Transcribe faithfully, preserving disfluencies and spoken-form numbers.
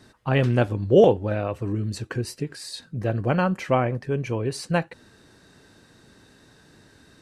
I am never more aware of a room's acoustics than when I'm trying to enjoy a snack.